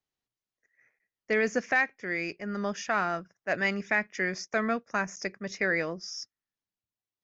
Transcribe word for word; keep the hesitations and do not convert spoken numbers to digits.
There is a factory in the moshav that manufactures thermoplastic materials.